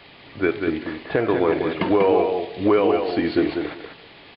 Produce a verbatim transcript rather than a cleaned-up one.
that the tenderloin is well, well seasoned.